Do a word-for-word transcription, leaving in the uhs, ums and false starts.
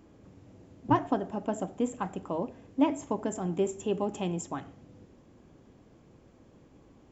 But for the purpose of this article, let's focus on this table tennis one.